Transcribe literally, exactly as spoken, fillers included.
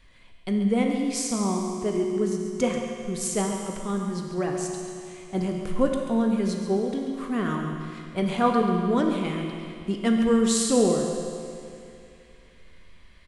And then he saw that it was Death who sat upon his breast, and had put on his golden crown, and held in one hand the emperor's sword.